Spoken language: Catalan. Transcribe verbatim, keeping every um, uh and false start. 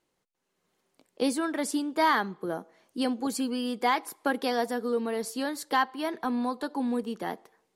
És un recinte ample i amb possibilitats perquè les aglomeracions càpien amb molta comoditat.